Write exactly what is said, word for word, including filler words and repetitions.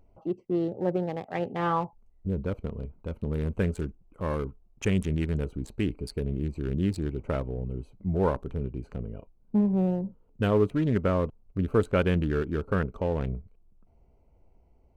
to be living in it right now. Yeah, definitely, definitely. And things are, are changing even as we speak. It's getting easier and easier to travel, and there's more opportunities coming up. Mm-hmm. Now, I was reading about when you first got into your, your current calling,